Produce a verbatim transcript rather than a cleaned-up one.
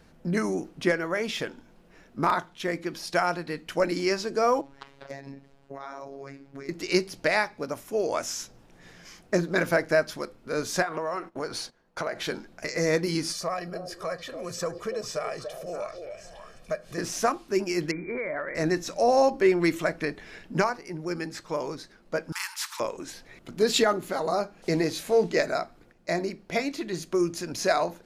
new generation. Marc Jacobs started it twenty years ago, and wow, we, we, it, it's back with a force. As a matter of fact, that's what the Saint Laurent was collection, Eddie Simon's collection, was so criticized for. But there's something in the air, and it's all being reflected, not in women's clothes, but men's clothes. But this young fella, in his full getup, and he painted his boots himself,